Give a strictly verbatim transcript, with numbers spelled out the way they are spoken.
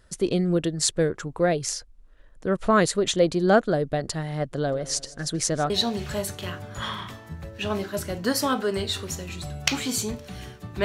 as the inward and spiritual grace. The reply to which Lady Ludlow bent her head the lowest, as we said our... J'en ai presque à... J'en ai presque à deux cents abonnés, je trouve ça juste oufissime.